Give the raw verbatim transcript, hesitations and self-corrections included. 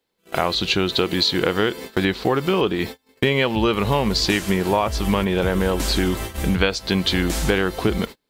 I also chose W S U Everett for the affordability. Being able to live at home has saved me lots of money that I'm able to invest into better equipment.